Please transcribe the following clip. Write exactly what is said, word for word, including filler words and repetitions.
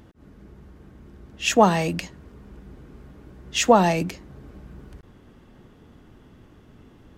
Schweig, schweig.